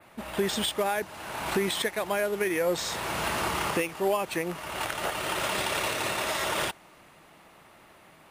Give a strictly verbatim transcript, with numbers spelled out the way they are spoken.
Please subscribe. Please check out my other videos. Thank you for watching.